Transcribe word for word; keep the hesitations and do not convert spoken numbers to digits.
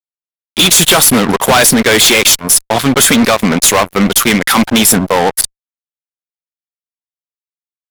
Each adjustment requires negotiations, often between governments rather than between the companies involved.